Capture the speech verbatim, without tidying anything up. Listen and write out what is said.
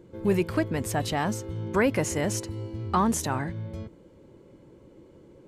with equipment such as brake assist, OnStar,